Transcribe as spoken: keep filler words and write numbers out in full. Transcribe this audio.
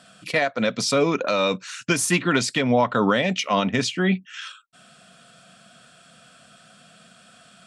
Recap an episode of The Secret of Skinwalker Ranch on history.